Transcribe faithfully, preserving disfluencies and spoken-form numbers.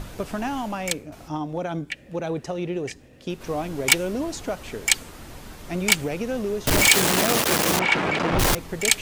But for now, my, um, what, I'm, what I would tell you to do is keep drawing regular Lewis structures. And use regular Lewis structures in aerospace to make predictions.